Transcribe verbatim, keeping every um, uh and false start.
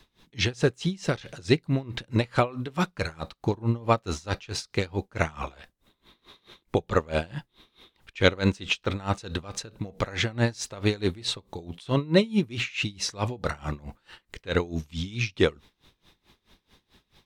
že se císař Zikmund nechal dvakrát korunovat za českého krále. Poprvé v červenci čtrnáct set dvacet mu Pražané stavěli vysokou, co nejvyšší slavobránu, kterou vjížděl